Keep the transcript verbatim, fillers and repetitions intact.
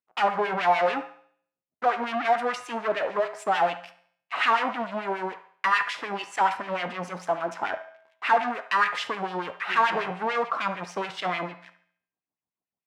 every way, but you never see what it looks like. How do you actually soften the edges of someone's heart? How do you actually have a real conversation